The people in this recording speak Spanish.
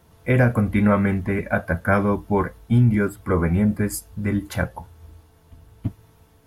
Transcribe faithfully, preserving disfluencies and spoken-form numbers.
Era continuamente atacado por indios provenientes del Chaco.